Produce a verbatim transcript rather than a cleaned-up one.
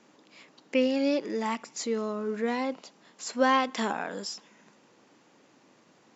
Billy likes your red sweaters.